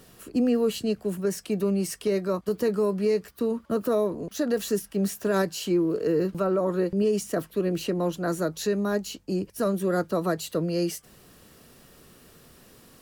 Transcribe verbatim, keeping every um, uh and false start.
i miłośników Beskidu Niskiego do tego obiektu, no to przede wszystkim stracił y, walory miejsca, w którym się można zatrzymać i chcąc uratować to miejsce.